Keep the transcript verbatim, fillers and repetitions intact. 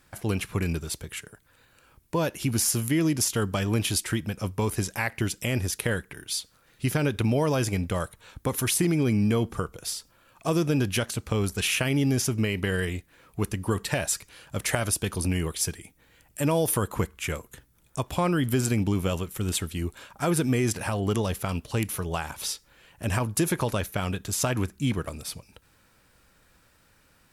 Lynch put into this picture. But he was severely disturbed by Lynch's treatment of both his actors and his characters. He found it demoralizing and dark, but for seemingly no purpose, other than to juxtapose the shininess of Mayberry with the grotesque of Travis Bickle's New York City, and all for a quick joke. Upon revisiting Blue Velvet for this review, I was amazed at how little I found played for laughs, and how difficult I found it to side with Ebert on this one.